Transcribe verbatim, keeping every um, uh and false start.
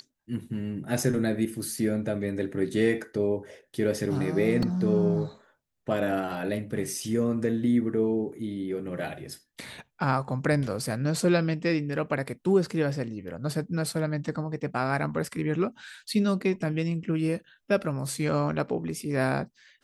Ujú, hacer una difusión también del proyecto, quiero hacer un evento Ah, para la impresión del libro y honorarios. ah, comprendo. O sea, no es solamente dinero para que tú escribas el libro, no, se- no es solamente como que te pagaran por escribirlo, sino que también incluye la promoción, la publicidad.